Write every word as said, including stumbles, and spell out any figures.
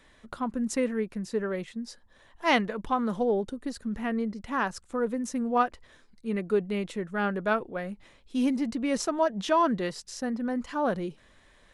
compensatory considerations, and, upon the whole, took his companion to task for evincing what, in a good-natured roundabout way, he hinted to be a somewhat jaundiced sentimentality.